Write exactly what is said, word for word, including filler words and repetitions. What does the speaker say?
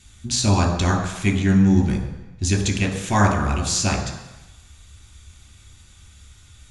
and saw a dark figure moving, as if to get farther out of sight.